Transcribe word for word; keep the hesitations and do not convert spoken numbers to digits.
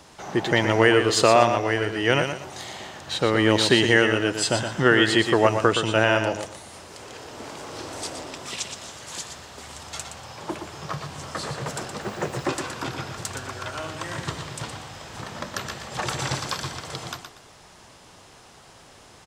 between the weight of the saw and the weight of the unit. So you'll see here that it's uh, very easy for one person to handle.